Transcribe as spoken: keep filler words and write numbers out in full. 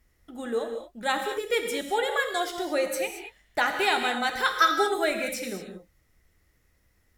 গুলো গ্রাফিতিতে যে পরিমাণ নষ্ট হয়েছে তাতে আমার মাথা আগুন হয়ে গেছিল।